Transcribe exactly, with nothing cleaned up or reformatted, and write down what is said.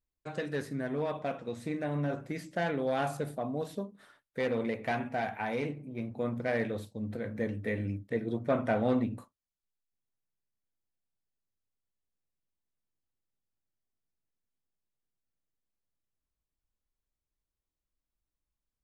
El de Sinaloa patrocina a un artista, lo hace famoso, pero le canta a él y en contra de los contra- del, del, del grupo antagónico.